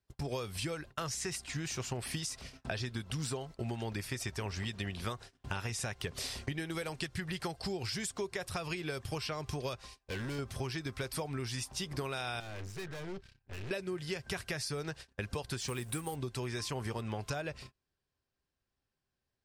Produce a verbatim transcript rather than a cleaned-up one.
pour viol incestueux sur son fils âgé de douze ans au moment des faits. C'était en juillet deux mille vingt à Ressac. Une nouvelle enquête publique en cours jusqu'au quatre avril prochain pour le projet de plateforme logistique dans la Z A E L'Annolier à Carcassonne. Elle porte sur les demandes d'autorisation environnementale